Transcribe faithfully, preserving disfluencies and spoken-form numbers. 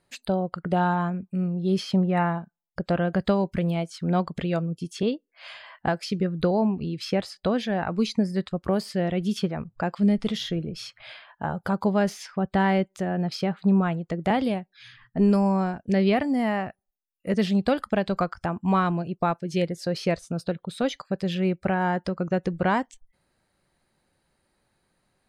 что когда есть семья, которая готова принять много приемных детей к себе в дом и в сердце тоже, обычно задают вопросы родителям, как вы на это решились, как у вас хватает на всех внимания и так далее. Но, наверное, это же не только про то, как там мама и папа делят свое сердце на столько кусочков, это же и про то, когда ты брат,